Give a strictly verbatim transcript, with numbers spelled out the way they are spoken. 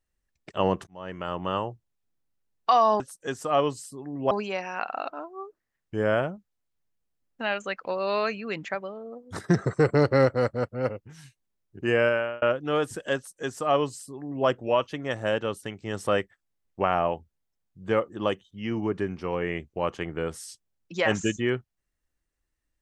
I want my Mau Mau. Oh, it's, it's I was like, oh yeah, yeah. And I was like, oh, you in trouble? Yeah, no, it's it's it's. I was like watching ahead. I was thinking, it's like, wow, there, like you would enjoy watching this. Yes. And did you?